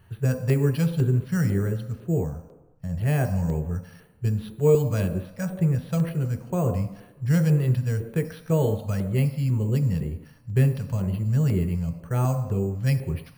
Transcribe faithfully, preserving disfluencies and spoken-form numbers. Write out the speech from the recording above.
that they were just as inferior as before, and had, moreover, been spoiled by a disgusting assumption of equality driven into their thick skulls by Yankee malignity bent upon humiliating a proud though vanquished